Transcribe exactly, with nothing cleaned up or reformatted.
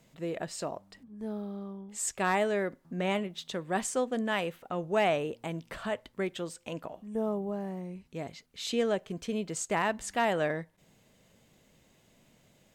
the assault. No. Skylar managed to wrestle the knife away and cut Rachel's ankle. No way. Yes. Sheila continued to stab Skylar.